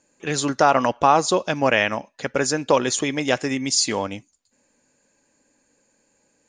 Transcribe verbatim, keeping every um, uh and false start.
Risultarono Paso e Moreno, che presentò le sue immediate dimissioni.